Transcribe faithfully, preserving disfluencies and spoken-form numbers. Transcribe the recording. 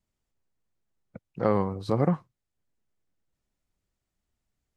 اه، زهرة.